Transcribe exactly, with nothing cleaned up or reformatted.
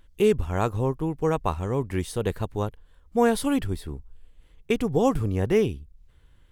এই ভাড়াঘৰটোৰ পৰা পাহাৰৰ দৃশ্য দেখা পোৱাত মই আচৰিত হৈছোঁ। এইটো বৰ ধুনীয়া দেই!